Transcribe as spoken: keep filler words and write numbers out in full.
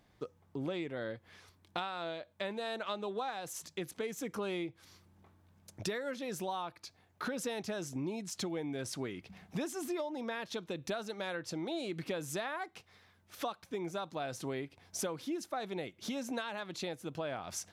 later. Uh, and then on the West, it's basically Desrosiers locked. Chris Antez needs to win this week. This is the only matchup that doesn't matter to me because Zach fucked things up last week. So he's five and eight. He does not have a chance in the playoffs.